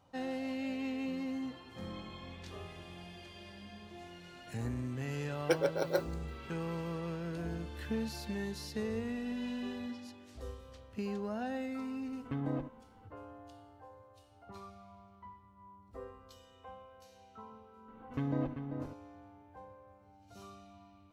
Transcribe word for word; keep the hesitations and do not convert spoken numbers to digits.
And may all your Christmases be white.